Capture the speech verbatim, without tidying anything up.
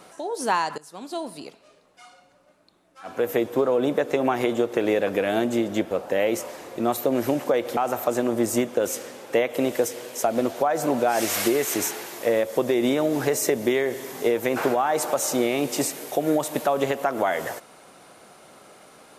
pousadas. Vamos ouvir. A Prefeitura Olímpia tem uma rede hoteleira grande de hotéis e nós estamos junto com a equipe fazendo visitas técnicas, sabendo quais lugares desses é, poderiam receber eventuais pacientes como um hospital de retaguarda.